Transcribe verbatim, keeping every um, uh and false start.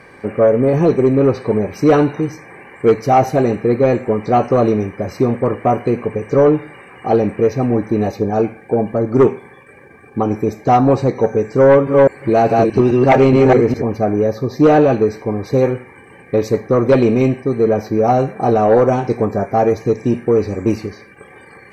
Franco Bermeja, el gremio de los comerciantes, rechaza la entrega del contrato de alimentación por parte de Ecopetrol a la empresa multinacional Compass Group. Manifestamos a Ecopetrol la actitud carente de responsabilidad social al desconocer el sector de alimentos de la ciudad a la hora de contratar este tipo de servicios.